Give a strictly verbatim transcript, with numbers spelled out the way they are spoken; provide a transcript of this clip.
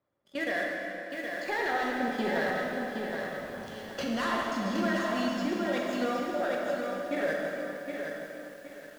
Computer, computer, turn on computer, computer. Connect to U S B two point oh computer, computer.